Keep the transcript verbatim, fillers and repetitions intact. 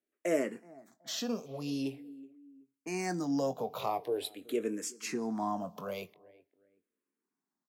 Ed, shouldn't we and the local coppers be giving this chill mom a break?